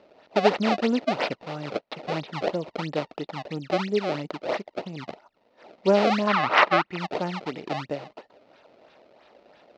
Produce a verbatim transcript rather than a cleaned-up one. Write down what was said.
There was no political supply to find himself conducted into a dimly lighted sick chamber, where a man was sleeping tranquilly in bed.